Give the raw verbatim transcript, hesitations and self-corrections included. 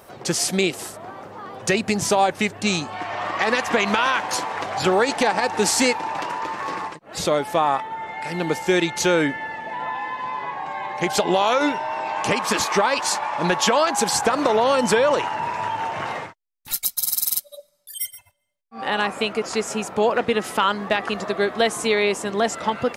to Smith. Deep inside fifty. And that's been marked. Zarica had the sit so far. Game number thirty-two. Keeps it low. Keeps it straight. And the Giants have stunned the Lions early. And I think it's just he's brought a bit of fun back into the group. Less serious and less complicated.